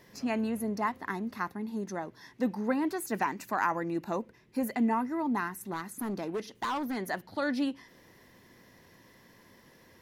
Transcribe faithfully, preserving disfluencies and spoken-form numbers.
T N News in Depth, I'm Catherine Hadro. The grandest event for our new pope, his inaugural mass last Sunday, which thousands of clergy